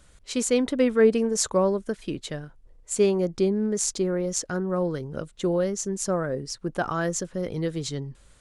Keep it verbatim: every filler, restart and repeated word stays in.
She seemed to be reading the scroll of the future, seeing a dim, mysterious unrolling of joys and sorrows with the eyes of her inner vision.